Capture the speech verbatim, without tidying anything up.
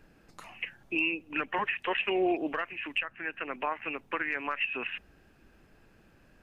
Напротив, точно обратни са очакванията на базата на първия матч с